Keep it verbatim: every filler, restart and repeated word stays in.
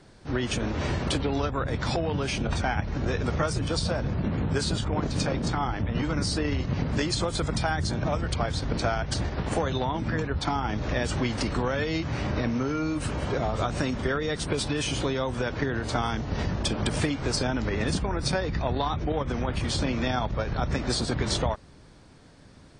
region to deliver a coalition attack. The, the president just said it. This is going to take time, and you're going to see these sorts of attacks and other types of attacks for a long period of time as we degrade and move, uh, I think, very expeditiously over that period of time to defeat this enemy. And it's going to take a lot more than what you see now, but I think this is a good start.